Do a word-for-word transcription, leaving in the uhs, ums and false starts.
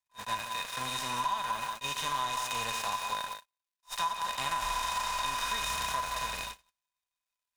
benefit from using modern H M I SCADA software. Stop the anarchy. Increase the productivity.